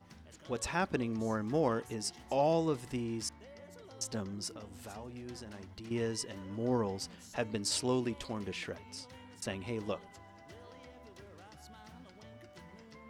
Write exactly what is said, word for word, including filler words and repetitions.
What's happening more and more is all of these systems of values and ideas and morals have been slowly torn to shreds, saying, hey, look,